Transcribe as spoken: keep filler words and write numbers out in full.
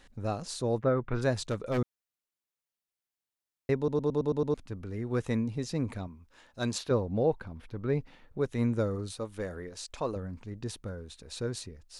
Thus, although possessed of own able comfortably within his income, and still more comfortably within those of various tolerantly disposed associates.